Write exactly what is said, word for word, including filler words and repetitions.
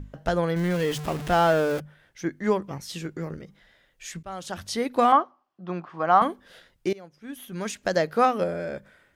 pas dans les murs et je parle pas, euh, je hurle, enfin si je hurle, mais je suis pas un charretier quoi, donc voilà. Et en plus, moi je suis pas d'accord, euh,